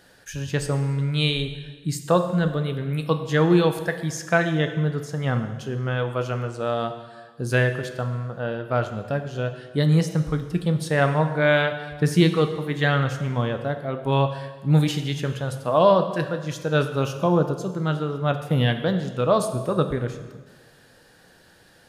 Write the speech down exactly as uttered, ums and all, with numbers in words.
Przeżycia są mniej istotne, bo nie wiem, nie oddziałują w takiej skali, jak my doceniamy, czy my uważamy za, za jakoś tam e, ważne, tak? Że ja nie jestem politykiem, co ja mogę, to jest jego odpowiedzialność, nie moja, tak? Albo mówi się dzieciom często, o, ty chodzisz teraz do szkoły, to co ty masz do zmartwienia? Jak będziesz dorosły, to dopiero się to...